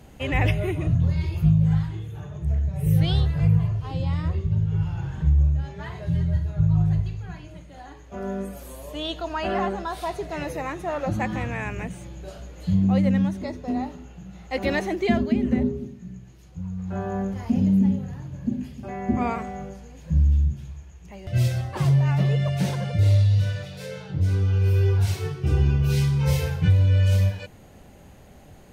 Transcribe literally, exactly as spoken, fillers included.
Sí, allá. Sí, como ahí les hace más fácil cuando se van, solo lo sacan nada más. Hoy tenemos que esperar. El que no ha sentido Wilder. Ah, él está llorando. Oh.